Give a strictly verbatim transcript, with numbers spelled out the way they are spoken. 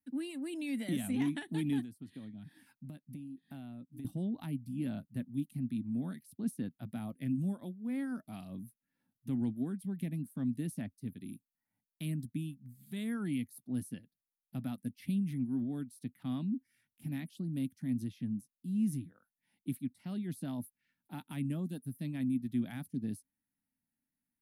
we we knew this. Yeah, yeah. we, we knew this was going on. But the uh, the whole idea that we can be more explicit about and more aware of the rewards we're getting from this activity and be very explicit about the changing rewards to come can actually make transitions easier. If you tell yourself, I, I know that the thing I need to do after this